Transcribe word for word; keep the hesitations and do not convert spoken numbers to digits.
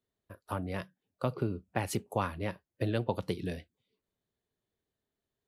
ตอนเนี้ยก็คือแปดสิบกว่าเนี่ยเป็นเรื่องปกติเลย